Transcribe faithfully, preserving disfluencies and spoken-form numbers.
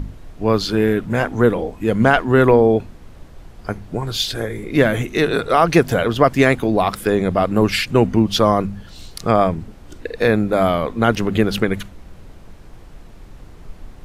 was it Matt Riddle? Yeah, Matt Riddle. I want to say, yeah, it, I'll get to that. It was about the ankle lock thing, about no sh no boots on, um, and uh, Nigel McGuinness made a